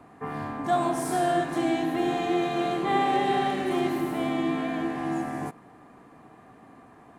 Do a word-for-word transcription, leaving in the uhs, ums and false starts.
Dans ce divin